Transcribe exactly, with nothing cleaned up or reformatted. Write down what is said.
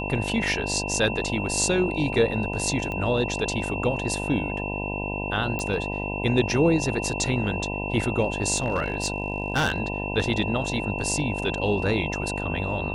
Confucius said that he was so eager in the pursuit of knowledge that he forgot his food, and that, in the joys of its attainment, he forgot his sorrows, and that he did not even perceive that old age was coming on.